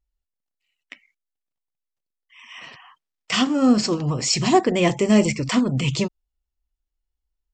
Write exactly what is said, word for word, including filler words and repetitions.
多分、そう、もうしばらくね、やってないですけど、多分でき